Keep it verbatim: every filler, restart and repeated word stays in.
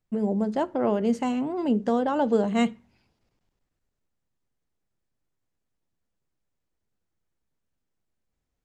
Mình ngủ một giấc rồi đến sáng mình tới đó là vừa ha.